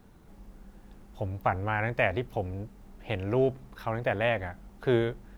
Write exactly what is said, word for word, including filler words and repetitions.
ผมฝันมาตั้งแต่ที่ผมเห็นรูปเขาตั้งแต่แรกอ่ะคือ